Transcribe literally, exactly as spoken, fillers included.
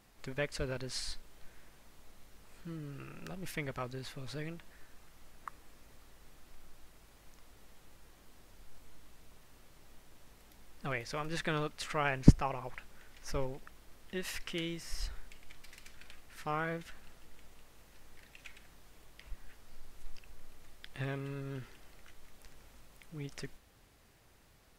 the vector that is hmm, let me think about this for a second. Okay, so I'm just gonna try and start out. So if case five um we took